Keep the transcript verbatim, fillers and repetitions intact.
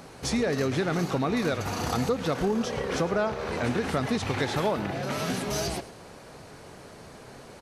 Sia lleugerament com a líder, amb dotze punts sobre Enric Francisco, que és segon.